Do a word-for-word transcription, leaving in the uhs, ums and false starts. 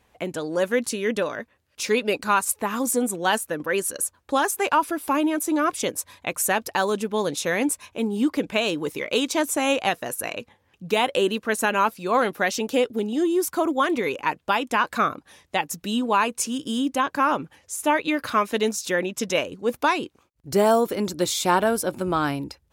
and delivered to your door. Treatment costs thousands less than braces. Plus, they offer financing options, accept eligible insurance, and you can pay with your H S A F S A. Get eighty percent off your impression kit when you use code WONDERY at byte dot com. That's B Y T E dot com. Start your confidence journey today with Byte. Delve into the shadows of the mind.